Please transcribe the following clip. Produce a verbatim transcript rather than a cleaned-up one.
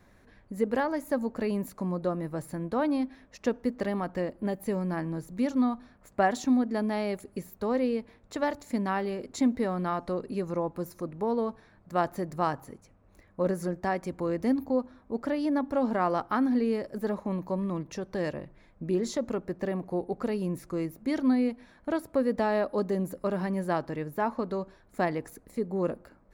зібралися в Українському домі в Есендоні, щоб підтримати національну збірну в першому для неї в історії чвертьфіналі Чемпіонату Європи з футболу двадцять двадцять. У результаті поєдинку Україна програла Англії з рахунком нуль чотири. Більше про підтримку української збірної розповідає один з організаторів заходу Фелікс Фігурик.